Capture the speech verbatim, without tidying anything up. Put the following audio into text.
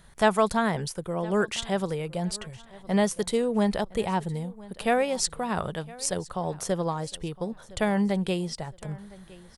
Several times the girl lurched heavily against her, and as the two went up the avenue, a curious crowd of so-called civilized people turned and gazed at them.